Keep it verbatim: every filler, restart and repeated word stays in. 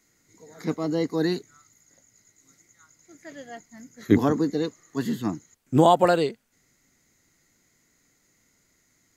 खेपादाई करी घर भितर पशिछन। नुआपड़ा रे